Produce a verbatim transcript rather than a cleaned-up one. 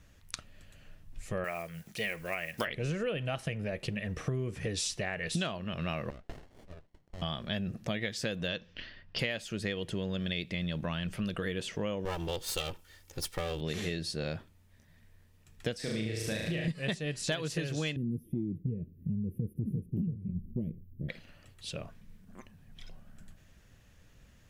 for um, Daniel Bryan. Right. Because there's really nothing that can improve his status. No, no, not at all. Um, and like I said, that Cass was able to eliminate Daniel Bryan from the Greatest Royal Rumble, so that's probably his... Uh, that's going to be his thing. Yeah, it's, it's, that it's was his, his win in this feud. Yeah, in the fifty fifty booking. Right, right. So...